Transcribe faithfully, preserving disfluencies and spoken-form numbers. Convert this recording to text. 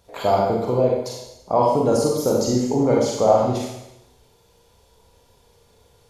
Frage korrekt, auch wenn das Substantiv umgangssprachlich